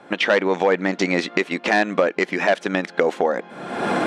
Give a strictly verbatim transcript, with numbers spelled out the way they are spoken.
I'm going to try to avoid minting as if you can, but if you have to mint, go for it.